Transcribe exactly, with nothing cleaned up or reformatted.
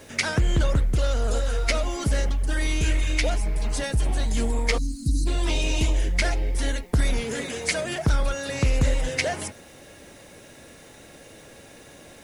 I know the club goes at three. What's the chances that you roll me back to the crib? Show you how I live. Let's